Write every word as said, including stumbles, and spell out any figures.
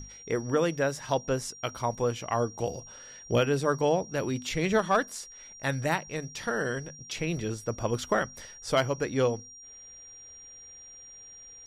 it really does help us accomplish our goal. What is our goal? That we change our hearts, and that in turn changes the public square. So I hope that you'll